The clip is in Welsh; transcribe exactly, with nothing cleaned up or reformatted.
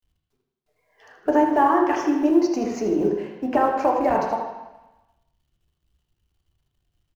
Byddai'n dda gallu mynd dydd Sul i gael profiad